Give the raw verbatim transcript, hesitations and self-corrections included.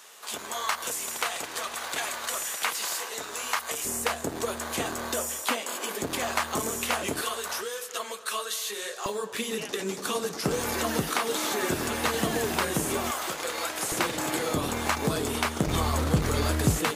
I'll repeat it, then you call it drift, I'ma call it shit, put that on my wrist, whip it like a city girl, wait, huh, whip it like a city